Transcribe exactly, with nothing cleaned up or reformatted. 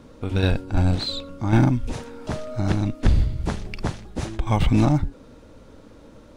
of it as I am. Um, apart from that,